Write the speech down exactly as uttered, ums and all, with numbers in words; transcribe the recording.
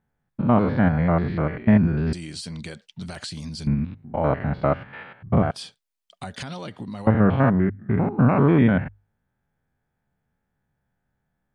Oh, yeah, and disease and get the vaccines and all that kind of stuff. But I kind of like what my wife.